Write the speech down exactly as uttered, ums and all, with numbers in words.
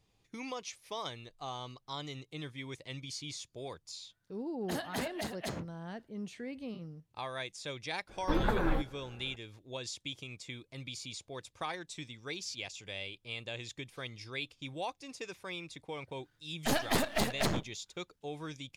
Too much fun um, on an interview with N B C Sports. Ooh, I am clicking that. Intriguing. All right, so Jack Harlow, a Louisville native, was speaking to N B C Sports prior to the race yesterday, and uh, his good friend Drake, he walked into the frame to quote-unquote eavesdrop, and then he just took over the